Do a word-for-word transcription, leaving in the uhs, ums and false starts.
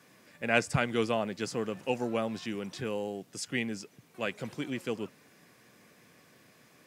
And as time goes on, it just sort of overwhelms you until the screen is like completely filled with